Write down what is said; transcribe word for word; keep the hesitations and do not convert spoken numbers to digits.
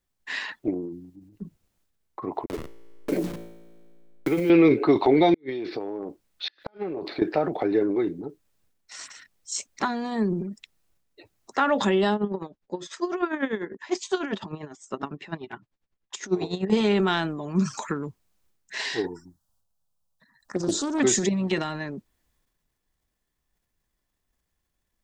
음. 그렇군요. 그러면은 그 건강을 위해서 식단은 어떻게 따로 관리하는 거 있나? 식단은 따로 관리하는 건 없고 술을 횟수를 정해 놨어, 남편이랑. 주 어. 이 회만 먹는 걸로. 어. 그래서 그 술을 그 줄이는 게 나는